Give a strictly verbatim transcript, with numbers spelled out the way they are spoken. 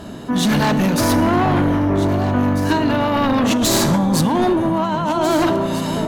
Je l'aperçois, alors je sens en moi